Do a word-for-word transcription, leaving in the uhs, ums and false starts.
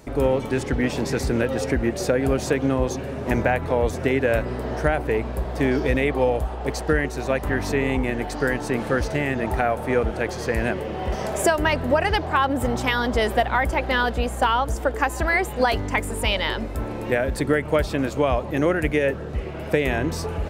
Distribution system that distributes cellular signals and backhauls data traffic to enable experiences like you're seeing and experiencing firsthand in Kyle Field and Texas A and M. So Mike, what are the problems and challenges that our technology solves for customers like Texas A and M? Yeah, it's a great question as well. In order to get fans